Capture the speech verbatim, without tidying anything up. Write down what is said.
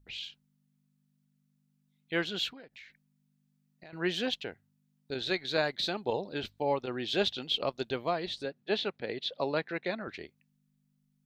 Here's a switch and resistor. The zigzag symbol is for the resistance of the device that dissipates electric energy.